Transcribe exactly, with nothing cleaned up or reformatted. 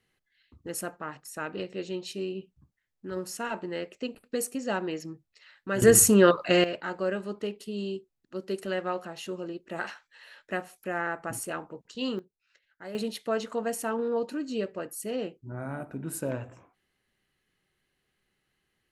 nessa parte, sabe? É que a gente não sabe, né? Que tem que pesquisar mesmo. Mas Uhum. assim, ó, é, agora eu vou ter que vou ter que levar o cachorro ali para para passear um pouquinho. Aí a gente pode conversar um outro dia, pode ser? Ah, tudo certo.